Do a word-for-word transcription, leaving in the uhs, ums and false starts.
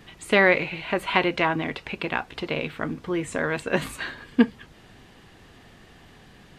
Sarah has headed down there to pick it up today from police services.